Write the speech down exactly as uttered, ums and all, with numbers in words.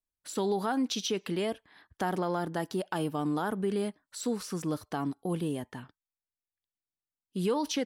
Солуған чечеклер, тарлалардаки айванлар біле сусызлықтан олеята. Йол